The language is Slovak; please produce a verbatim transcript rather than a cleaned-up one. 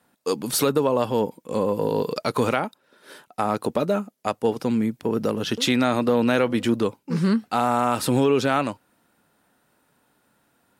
sledovala ho uh, ako hra a ako pada a potom mi povedala, že či náhodou nerobí judo. Uh-huh. A som hovoril, že áno.